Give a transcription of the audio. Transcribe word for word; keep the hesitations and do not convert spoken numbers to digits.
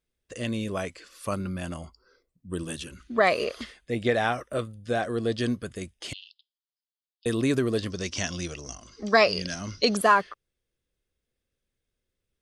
any like fundamental religion. Right. They get out of that religion, but they can't. They leave the religion, but they can't leave it alone. Right. You know? Exactly.